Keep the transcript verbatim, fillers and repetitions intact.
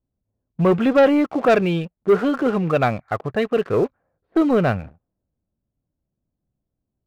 मोब्लिबारि कुकारनि गोहो गोहोम गोनां आखुथायफोरखौ सोमोनाङो।